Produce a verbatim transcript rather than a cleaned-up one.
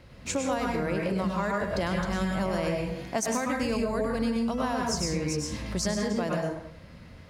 Library in the heart of downtown L A as part of the award-winning Aloud series presented by the